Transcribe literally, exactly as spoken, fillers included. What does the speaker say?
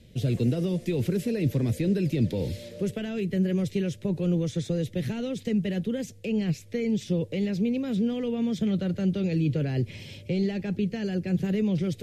El Condado te ofrece la información del tiempo. Pues para hoy tendremos cielos poco nubosos o despejados, temperaturas en ascenso. En las mínimas no lo vamos a notar tanto en el litoral. En la capital alcanzaremos los